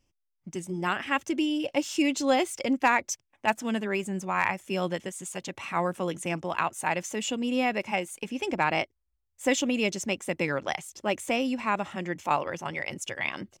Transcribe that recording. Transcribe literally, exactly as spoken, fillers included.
It does not have to be a huge list. In fact, that's one of the reasons why I feel that this is such a powerful example outside of social media, because if you think about it, social media just makes a bigger list. Like say you have one hundred followers on your Instagram.